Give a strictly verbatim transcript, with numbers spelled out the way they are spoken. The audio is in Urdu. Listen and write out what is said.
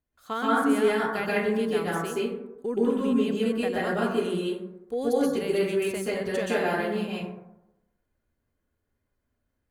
خان ضیاء اکیڈمی کے نام سے اردو میڈیم کے طلباء کے لیے پوسٹ گریجویٹ سینٹر چلا رہے ہیں۔